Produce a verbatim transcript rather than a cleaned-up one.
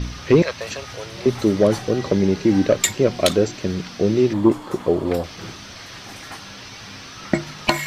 Paying attention only to one's own community without thinking of others can only lead to a war.